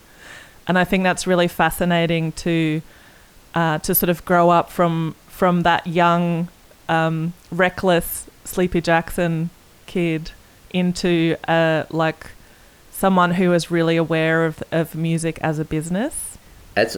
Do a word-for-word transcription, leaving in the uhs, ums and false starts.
And I think that's really fascinating to uh, to sort of grow up from from that young, um, reckless Sleepy Jackson kid into uh, like someone who is really aware of, of music as a business. It's